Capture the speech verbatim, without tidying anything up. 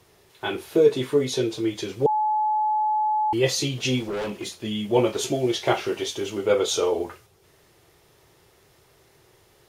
and thirty-three centimetres wide. The S E G one is the one of the smallest cash registers we've ever sold.